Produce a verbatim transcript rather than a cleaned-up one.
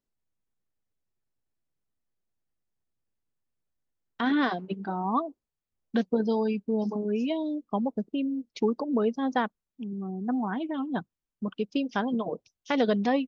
À, mình có. Đợt vừa rồi vừa mới ờ, có một cái phim chuối cũng mới ra rạp, ừ, năm ngoái hay sao nhỉ? Một cái phim khá là nổi. Hay là gần đây?